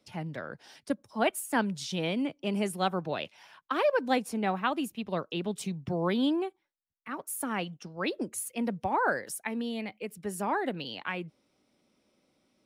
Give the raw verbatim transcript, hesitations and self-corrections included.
bartender to put some gin in his Loverboy. I would like to know how these people are able to bring outside drinks into bars. I mean, it's bizarre to me. I